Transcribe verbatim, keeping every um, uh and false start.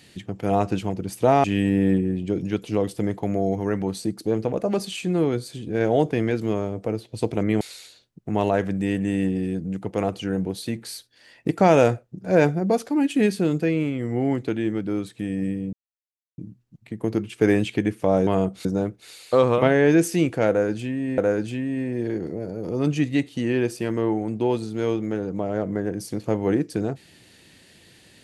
de campeonato de Counter-Strike, de, de, de outros jogos também, como o Rainbow Six mesmo. Tava, tava assistindo esse- é, ontem mesmo, ah, apareceu- passou pra mim uma live dele de um campeonato de Rainbow Six. E, cara, é, é basicamente isso. Não tem muito ali, meu Deus, que, que conteúdo diferente que ele faz, mas, né? Aham. Mas, assim, cara, de, cara, de. Eu não diria que ele, assim, é meu, um dos meus me- maiores melhores filmes favoritos, né?